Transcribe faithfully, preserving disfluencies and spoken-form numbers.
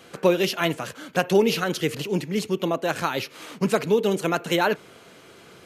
Bäuerisch einfach, platonisch handschriftlich und milchmuttermatriarchaisch und verknoten unsere Material...